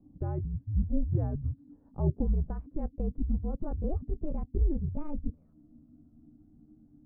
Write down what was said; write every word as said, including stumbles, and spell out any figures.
parlamentares divulgados. Ao comentar que a P E C do voto aberto terá prioridade,